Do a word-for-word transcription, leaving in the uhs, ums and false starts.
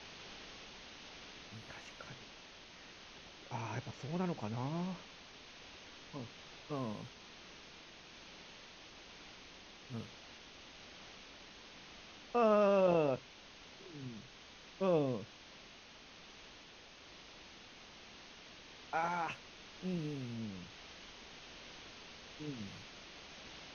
確かに。ああ、やっぱそうなのかな。うん、うん、うん。ああ、うん、うん。ああ、うん、うん、うん。